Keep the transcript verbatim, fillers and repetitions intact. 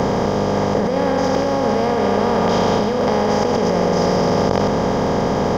They are still very much U S citizens.